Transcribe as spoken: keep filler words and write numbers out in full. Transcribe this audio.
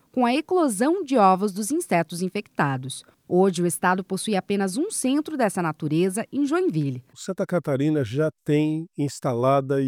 com a eclosão de ovos dos insetos infectados. Hoje, o estado possui apenas um centro dessa natureza em Joinville. Santa Catarina já tem instalada